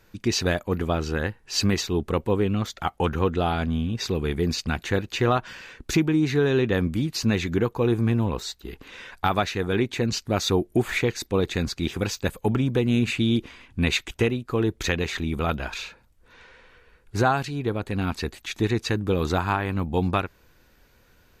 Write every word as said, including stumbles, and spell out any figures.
Díky své odvaze, smyslu pro povinnost a odhodlání, slovy Winstona Churchilla, přiblížili lidem víc než kdokoliv v minulosti. A vaše veličenstva jsou u všech společenských vrstev oblíbenější než kterýkoliv předešlý vladař. V září devatenáct set čtyřicet bylo zahájeno bombardování